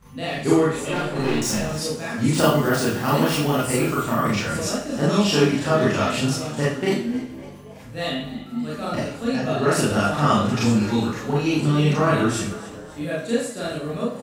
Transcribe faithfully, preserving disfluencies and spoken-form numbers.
Next, George, you tell Progressive how much you want to pay for car insurance, and they'll show you coverage options that fit. Then, click on the Claim button. Progressive dot com joins over twenty-eight million drivers. You have just done a remote